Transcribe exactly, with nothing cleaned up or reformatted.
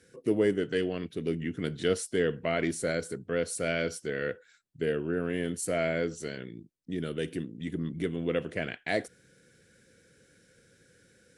the way that they want them to look. You can adjust their body size, their breast size, their their rear end size, and you know they can you can give them whatever kind of accent.